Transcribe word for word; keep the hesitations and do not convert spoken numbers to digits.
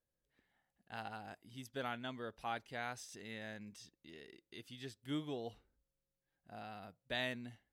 Uh, he's been on a number of podcasts, and if you just Google uh, Ben